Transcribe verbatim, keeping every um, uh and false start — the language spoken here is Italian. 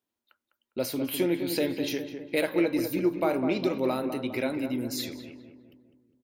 La soluzione più semplice era quella di sviluppare un idrovolante di grandi dimensioni.